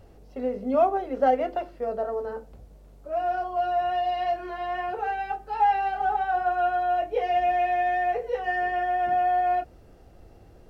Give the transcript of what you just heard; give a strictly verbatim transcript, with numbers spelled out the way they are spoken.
Селезнева Елизавета Федоровна.